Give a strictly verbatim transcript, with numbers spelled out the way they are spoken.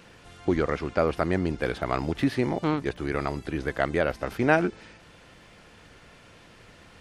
cuyos resultados también me interesaban muchísimo, mm. y estuvieron a un tris de cambiar hasta el final.